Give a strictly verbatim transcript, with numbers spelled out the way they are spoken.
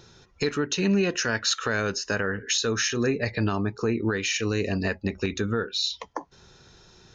It routinely attracts crowds that are socially, economically, racially, and ethnically diverse.